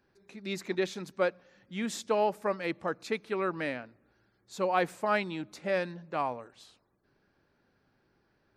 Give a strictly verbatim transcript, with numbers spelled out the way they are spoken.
these conditions, but you stole from a particular man, so I fine you ten dollars.